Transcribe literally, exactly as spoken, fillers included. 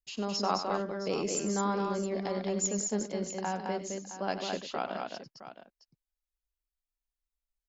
software-based non-linear editing system is Avid's flagship product.